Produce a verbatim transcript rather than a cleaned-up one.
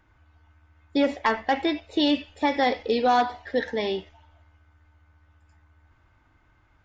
These affected teeth tend to erode quickly.